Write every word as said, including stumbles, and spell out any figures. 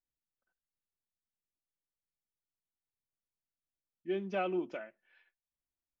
冤家路窄，